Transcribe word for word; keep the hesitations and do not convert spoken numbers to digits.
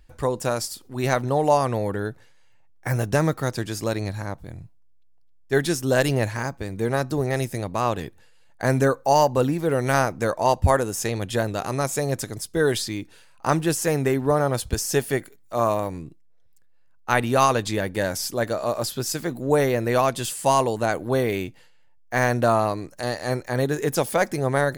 protests. We have no law and order. And the Democrats are just letting it happen. They're just letting it happen. They're not doing anything about it. And they're all, believe it or not, they're all part of the same agenda. I'm not saying it's a conspiracy. I'm just saying they run on a specific um, ideology, I guess, like a, a specific way, and they all just follow that way. And um and and it, it's affecting America.